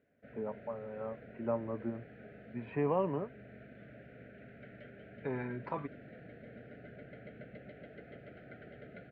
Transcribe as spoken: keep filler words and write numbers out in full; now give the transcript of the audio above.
Şey yapma ya. Planladığın bir şey var mı? Ee, tabii